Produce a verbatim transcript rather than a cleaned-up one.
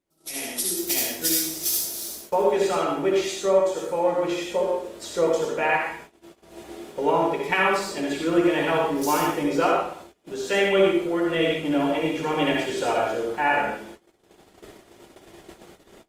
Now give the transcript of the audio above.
and two, and three. Focus on which strokes are forward, which strokes are back, along with the counts, and it's really going to help you line things up the same way you coordinate, you know, any drumming exercise or pattern.